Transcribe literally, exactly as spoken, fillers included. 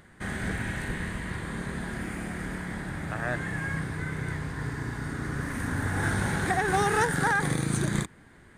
Tahan. Lurus lah.